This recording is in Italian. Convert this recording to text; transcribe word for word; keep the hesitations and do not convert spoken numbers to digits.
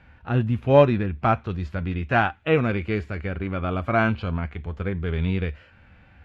al di fuori del patto di stabilità. È una richiesta che arriva dalla Francia, ma che potrebbe venire